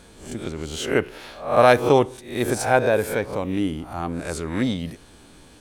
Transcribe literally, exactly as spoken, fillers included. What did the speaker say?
because it was a script. But I thought if it's had that effect on me um, as a read,